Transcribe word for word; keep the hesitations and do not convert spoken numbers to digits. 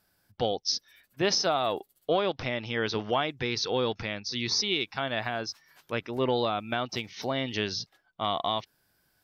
bolts. This uh, oil pan here is a wide base oil pan, so you see it kind of has like little uh, mounting flanges uh, off